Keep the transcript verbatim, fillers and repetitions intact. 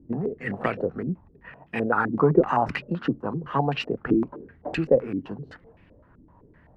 in front of me, and I'm going to ask each of them how much they paid to their agents